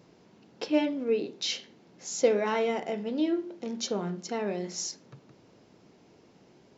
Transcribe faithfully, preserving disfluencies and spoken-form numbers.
Kent Ridge Seraya Avenue and Chuan Terrace